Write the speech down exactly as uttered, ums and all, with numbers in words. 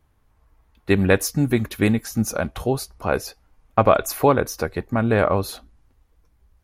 Dem Letzten winkt wenigstens ein Trostpreis, aber als Vorletzter geht man leer aus.